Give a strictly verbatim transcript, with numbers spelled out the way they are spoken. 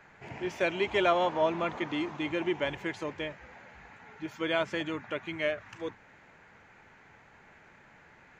इस सैलरी के अलावा वॉलमार्ट के दी, दीगर भी बेनिफिट्स होते हैं, जिस वजह से जो ट्रकिंग है वो